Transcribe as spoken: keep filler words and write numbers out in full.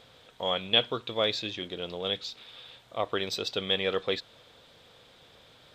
on network devices, you'll get it on the Linux operating system, many other places.